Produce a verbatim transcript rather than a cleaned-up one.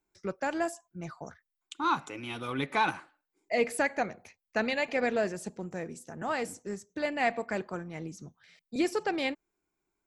explotarlas, mejor. Ah, tenía doble cara. Exactamente. También hay que verlo desde ese punto de vista, ¿no? Es, es plena época del colonialismo. Y esto también